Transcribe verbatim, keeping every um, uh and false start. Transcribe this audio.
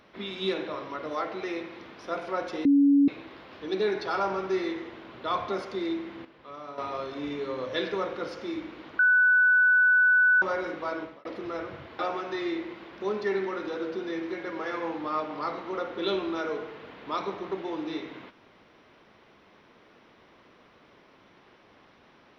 PE అంటాం అనమాట. వాటిని సరఫరా చేయాలి. ఎందుకంటే చాలామంది డాక్టర్స్కి ఈ హెల్త్ వర్కర్స్కి వైరస్ బారిన పడుతున్నారు. చాలామంది ఫోన్ చేయడం కూడా జరుగుతుంది. ఎందుకంటే మేము మా మాకు కూడా పిల్లలు ఉన్నారు, మాకు కుటుంబం ఉంది.